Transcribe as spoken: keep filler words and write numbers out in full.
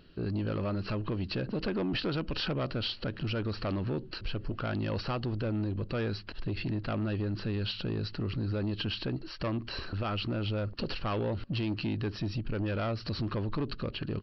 zniwelowane całkowicie. Do tego myślę, że potrzeba też tak dużego stanu wód, przepłukanie osadów dennych, bo to jest w tej chwili tam najwięcej jeszcze jest różnych zanieczyszczeń. Stąd ważne, że to trwało dzięki decyzji premiera stosunkowo krótko, czyli